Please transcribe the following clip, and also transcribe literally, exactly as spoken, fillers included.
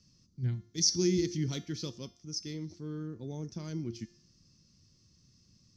No. Basically, if you hyped yourself up for this game for a long time, which you